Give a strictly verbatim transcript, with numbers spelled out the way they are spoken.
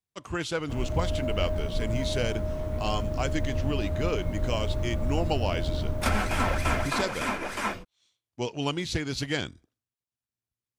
Chris Evans was questioned about this, and he said, um, I think it's really good because it normalizes it. He said that. Well, well, let me say this again.